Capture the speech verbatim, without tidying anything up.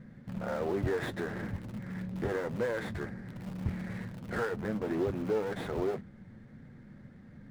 Uh, we just uh, did our best to hurry him, but he wouldn't do it, so we'll